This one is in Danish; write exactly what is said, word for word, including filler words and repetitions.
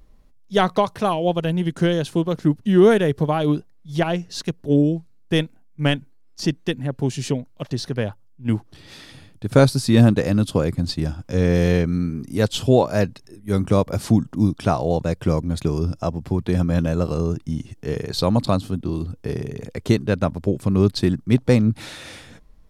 jeg er godt klar over, hvordan I vil køre jeres fodboldklub. I øvrigt er I på vej ud. Jeg skal bruge den mand til den her position, og det skal være nu. Det første siger han, det andet tror jeg ikke, han siger. Øhm, jeg tror, at Jürgen Klopp er fuldt ud klar over, hvad klokken er slået. Apropos det her med, at han allerede i øh, sommertransfervinduet øh, erkendte, at der var brug for noget til midtbanen.